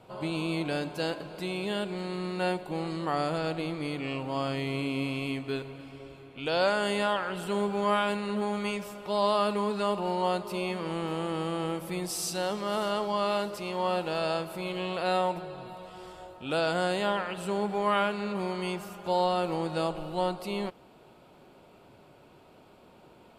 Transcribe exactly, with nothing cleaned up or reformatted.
ربي لتأتينكم عالم الغيب لا يعزب عنه مثقال ذرة في السماوات ولا في الأرض لا يعزب عنه مثقال ذرة